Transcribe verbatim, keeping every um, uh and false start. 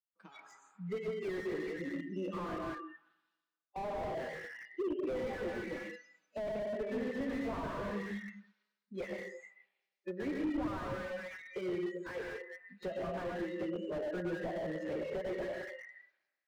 Cox. This is beyond all experience. And the reason why, yes, the reason why is I don't know how to do things like bring it back in the space.